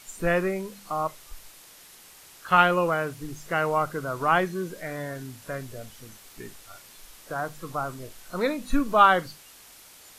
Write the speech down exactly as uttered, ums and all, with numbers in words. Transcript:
setting up Kylo as the Skywalker that rises and Ben Dempsey's big time. That's the vibe I'm getting. I'm getting two vibes